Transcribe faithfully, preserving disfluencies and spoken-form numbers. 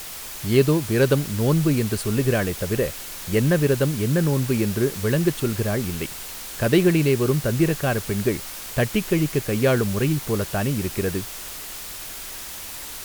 ஏதோ விரதம் நோன்பு என்று சொல்லுகிறாளே தவிர என்ன விரதம் என்ன நோன்பு என்று விளங்கச் சொல்கிறாள் இல்லை. கதைகளிலே வரும் தந்திரக்கார பெண்கள் தட்டிக் கழிக்க கையாளும் முறையைப் போலத்தானே இருக்கிறது.